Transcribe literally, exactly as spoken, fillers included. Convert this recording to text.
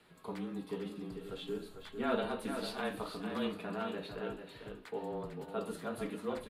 Community-Richtlinie verstößt. Ja, da hat sie sich einfach einen neuen Kanal erstellt und hat das Ganze gefloppt.